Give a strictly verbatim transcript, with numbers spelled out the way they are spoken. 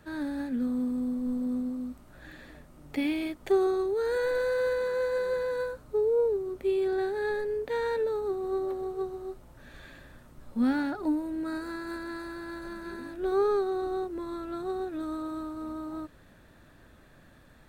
Halo, tetoa ubilandalo wa umalo mololo.